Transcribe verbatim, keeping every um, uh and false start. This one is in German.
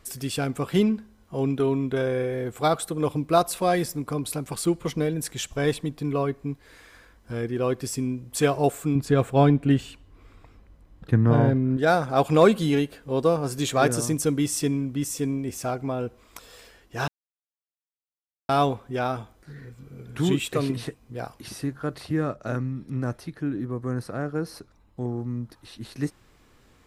Du dich einfach hin und, und äh, fragst, ob noch ein Platz frei ist und kommst einfach super schnell ins Gespräch mit den Leuten. Äh, die Leute sind sehr offen, sehr freundlich. Genau. Ähm, ja, auch neugierig, oder? Also die Schweizer ja. sind so ein bisschen, bisschen, ich sag mal, ja, ja, du, schüchtern. Ich, ich, ja. ich sehe gerade hier ähm, einen Artikel über Buenos Aires und ich, ich lese